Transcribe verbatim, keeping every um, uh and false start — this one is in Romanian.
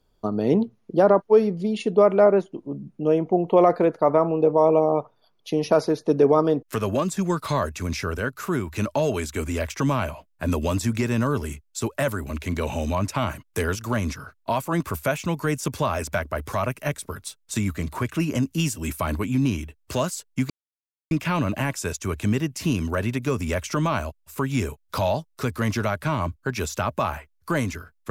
oameni, iar apoi vii și doar le arăți. Noi în punctul ăla cred că aveam undeva la cinci șase sute de oameni. For the ones who work hard to ensure their crew can always go the extra mile, and the ones who get in early so everyone can go home on time, there's Grainger, offering professional-grade supplies backed by product experts so you can quickly and easily find what you need. Plus, you can count on access to a committed team ready to go the extra mile for you. Call, click Grainger dot com, or just stop by. Grainger,